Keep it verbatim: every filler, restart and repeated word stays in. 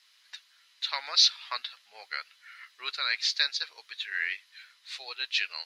Thomas Hunt Morgan wrote an extensive obituary for the journal.